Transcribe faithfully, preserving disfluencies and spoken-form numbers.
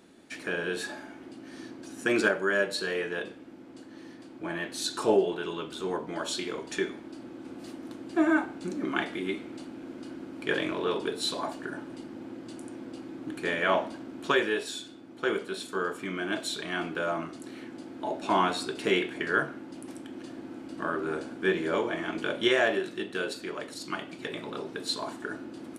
because things I've read say that when it's cold it'll absorb more C O two. Eh, it might be getting a little bit softer. Okay, I'll play this, play with this for a few minutes, and um, I'll pause the tape here, or the video, and uh, yeah, it, is, it does feel like it might be getting a little bit softer.